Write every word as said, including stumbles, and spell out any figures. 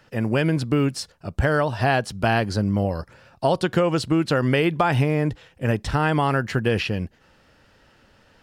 and women's boots, apparel, hats, bags, and more. Alta Covas boots are made by hand in a time-honored tradition.